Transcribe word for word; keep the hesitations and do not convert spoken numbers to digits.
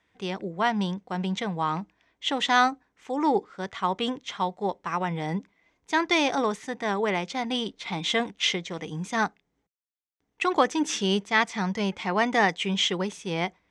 点五万名官兵阵亡，受伤、俘虏和逃兵超过八万人，将对俄罗斯的未来战力产生持久的影响。中国近期加强对台湾的军事威胁，